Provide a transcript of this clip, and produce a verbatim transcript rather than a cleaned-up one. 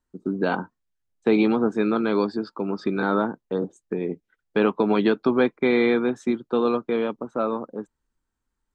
Entonces ya seguimos haciendo negocios como si nada, este, pero como yo tuve que decir todo lo que había pasado,